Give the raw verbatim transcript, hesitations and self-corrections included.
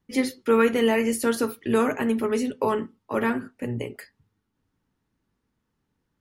These features provide the largest source of lore and information on orang pendek.